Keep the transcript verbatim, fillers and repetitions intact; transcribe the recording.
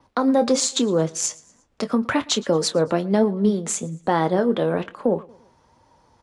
Under the Stuarts, the Comprachicos were by no means in bad odour at court.